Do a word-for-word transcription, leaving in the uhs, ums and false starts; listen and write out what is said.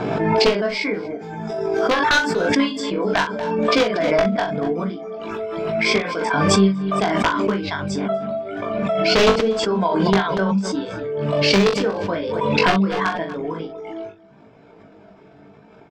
这个事物和他所追求的这个人的奴隶。师父曾经在法会上讲，谁追求某一样东西，谁就会成为他的奴隶。